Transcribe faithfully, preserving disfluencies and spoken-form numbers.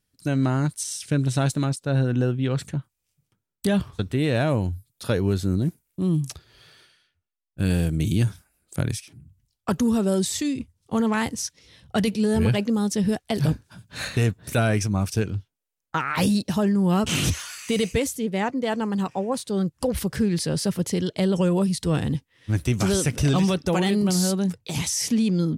marts, femte og sekstende marts, der havde lavet vi Oscar. Ja. Så det er jo tre uger siden, ikke? Mm. Øh, mere, faktisk. Og du har været syg undervejs, og det glæder jeg ja. mig rigtig meget til at høre alt om. det, der er ikke så meget at fortælle. Ej, hold nu op. Det er det bedste i verden, det er, når man har overstået en god forkølelse, og så fortælle alle røverhistorierne. Men det var ved, så kedeligt. Om hvor dårligt man havde det. Ja, slimet